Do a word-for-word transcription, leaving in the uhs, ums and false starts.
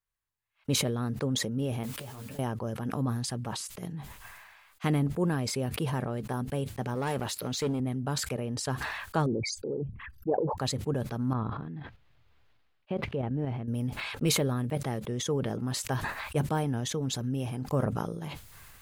Michelin tunsi miehen kehon reagoivan omaansa vasten. Hänen punaisia kiharoitaan peittävä laivaston sininen baskerinsa kallistui ja uhkasi pudota maahan. Hetkeä myöhemmin Michelin vetäytyi suudelmasta ja painoi suunsa miehen korvalle.